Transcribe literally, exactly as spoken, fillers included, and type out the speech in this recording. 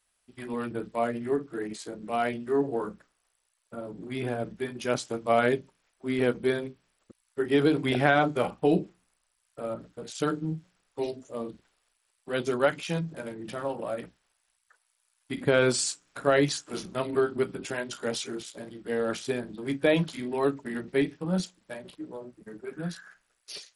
we learn that by your grace and by your work, uh, we have been justified, we have been forgiven, we have the hope, uh, a certain hope of resurrection and an eternal life, because Christ was numbered with the transgressors and he bare our sins. We thank you, Lord, for your faithfulness. We thank you, Lord, for your goodness.